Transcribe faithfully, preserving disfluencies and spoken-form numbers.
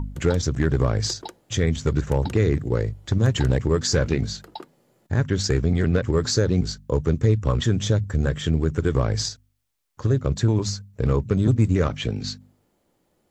address of your device. Change the default gateway to match your network settings. After saving your network settings, open PayPunch and check connection with the device. Click on Tools, then open U B D Options.